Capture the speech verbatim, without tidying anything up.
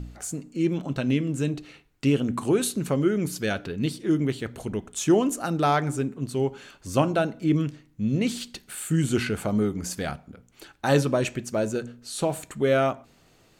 eben Unternehmen sind, deren größten Vermögenswerte nicht irgendwelche Produktionsanlagen sind und so, sondern eben nicht physische Vermögenswerte. Also beispielsweise Software